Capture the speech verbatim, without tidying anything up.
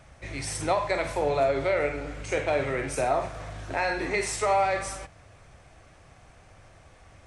He's not going to fall over and trip over himself, and his strides